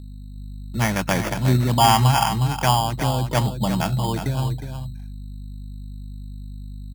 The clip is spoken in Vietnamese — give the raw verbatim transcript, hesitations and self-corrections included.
Này là tài sản riêng cho ba má ảnh, cho cho cho một mình ảnh thôi chứ.